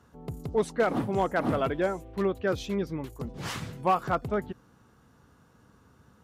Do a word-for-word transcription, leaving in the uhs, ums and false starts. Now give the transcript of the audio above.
Uzcard Humo kartalariga pul o'tkazishingiz mumkin va hattoki